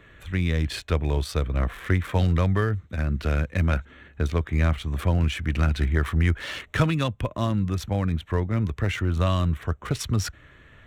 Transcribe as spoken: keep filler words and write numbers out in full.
three eight double oh seven, our free phone number, and uh, Emma is looking after the phone. She'd be glad to hear from you. Coming up on this morning's programme, the pressure is on for Christmas